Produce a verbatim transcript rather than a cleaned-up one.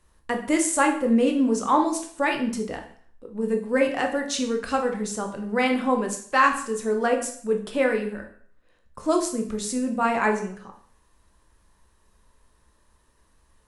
At this sight the maiden was almost frightened to death, but with a great effort she recovered herself and ran home as fast as her legs would carry her, closely pursued by Eisenkopf.